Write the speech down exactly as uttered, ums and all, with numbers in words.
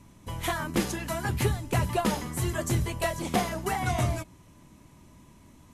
한 빛을 건너 큰 가고 쓰러질 때까지 해외